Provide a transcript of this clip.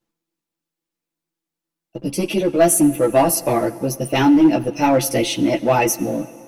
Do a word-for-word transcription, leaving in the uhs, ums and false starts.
A particular blessing for Vosparg was the founding of the power station at Wiesmoor.